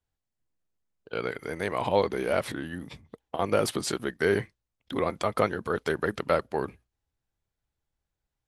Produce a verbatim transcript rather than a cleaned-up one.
Yeah, they, they name a holiday after you on that specific day. Do it on dunk on your birthday, break the backboard.